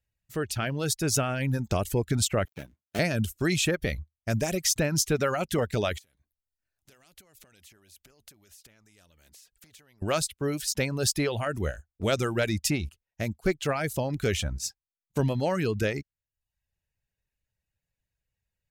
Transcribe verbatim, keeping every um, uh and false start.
For timeless design and thoughtful construction, and free shipping, and that extends to their outdoor collection. Their outdoor furniture is built to withstand the elements, featuring rust-proof stainless steel hardware, weather-ready teak, and quick-dry foam cushions. For Memorial Day,